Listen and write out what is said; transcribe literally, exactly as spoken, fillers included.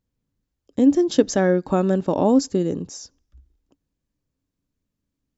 Internships are a requirement for all students.